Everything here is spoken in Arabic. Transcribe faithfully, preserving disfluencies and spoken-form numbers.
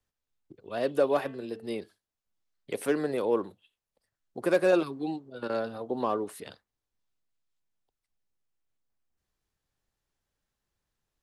وهيبدأ بواحد من الاتنين، يا فيرمين يا اولمو. وكده كده الهجوم آه، الهجوم معروف يعني.